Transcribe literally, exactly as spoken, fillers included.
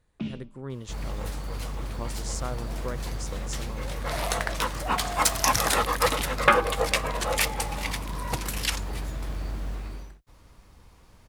It had a greenish color and caused a silent brightness like smoke.